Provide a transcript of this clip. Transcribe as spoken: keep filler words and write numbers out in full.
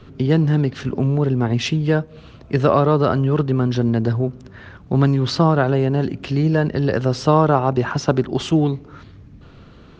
ينهمك في الأمور المعيشية إذا أراد أن يرضي من جنده، ومن يصارع لا ينال إكليلا إلا إذا صارع بحسب الأصول.